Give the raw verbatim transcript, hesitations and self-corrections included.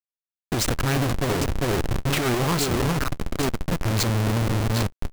is the kind of curiosity that happens in the